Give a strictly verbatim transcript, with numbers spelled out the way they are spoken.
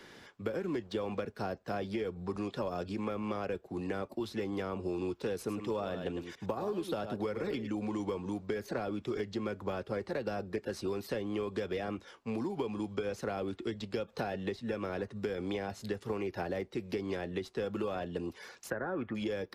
በእርምጃው በርካታ የቡድኑ ተዋጊ መማረኩና ቁስለኛም ሆኑ ተሰምተዋል። በአሁኑ ሰዓት ወረኢሉ ሙሉ በሙሉ በሰራዊቱ እጅ መግባቷ የተረጋገጠ ሲሆን ሰኞ ገበያ ሙሉ በሙሉ በሰራዊቱ እጅ ገብታለች ለማለት በሚያስደፍር ሁኔታ ላይ ትገኛለች ተብሏል። ሰራዊቱ